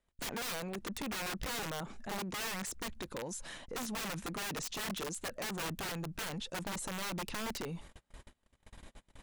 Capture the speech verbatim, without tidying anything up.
That man with the two-dollar Panama and the glaring spectacles is one of the greatest judges that ever adorned the bench of Missinaba County.